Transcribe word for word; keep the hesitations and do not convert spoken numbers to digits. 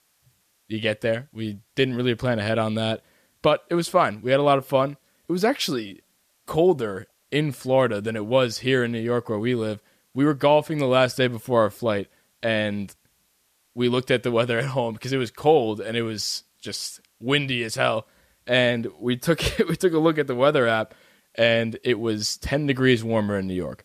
you get there. We didn't really plan ahead on that, but it was fun. We had a lot of fun. It was actually colder in Florida than it was here in New York where we live. We were golfing the last day before our flight, and we looked at the weather at home because it was cold and it was just windy as hell. And we took we took a look at the weather app, and it was ten degrees warmer in New York.